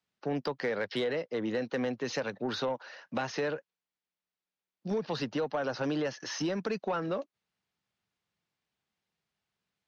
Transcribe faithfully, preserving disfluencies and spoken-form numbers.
punto que refiere, evidentemente ese recurso va a ser muy positivo para las familias, siempre y cuando